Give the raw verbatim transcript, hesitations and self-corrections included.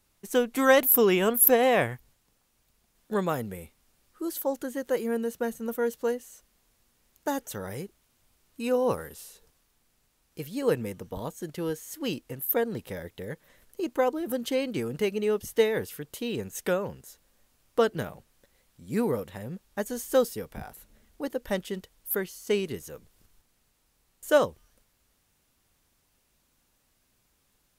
So dreadfully unfair. Remind me, whose fault is it that you're in this mess in the first place? That's right. Yours. If you had made the boss into a sweet and friendly character, he'd probably have unchained you and taken you upstairs for tea and scones. But no, you wrote him as a sociopath with a penchant for sadism. So,